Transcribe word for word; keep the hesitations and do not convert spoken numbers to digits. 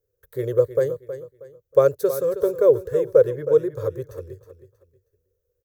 କିଣିବା ପାଇଁ ପାଞ୍ଚଶହ ଟଙ୍କା ଉଠାଇ ପାରିବି ବୋଲି ଭାବିଥିଲି।